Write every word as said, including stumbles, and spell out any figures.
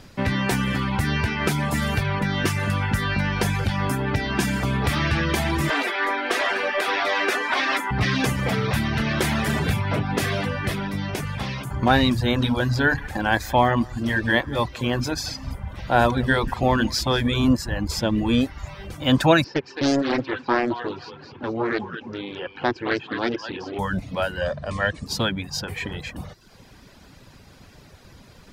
My name's Andy Windsor, and I farm near Grantville, Kansas. Uh, we grow corn and soybeans and some wheat. In twenty sixteen, Windsor Farms was awarded the Conservation Legacy Award by the American Soybean Association.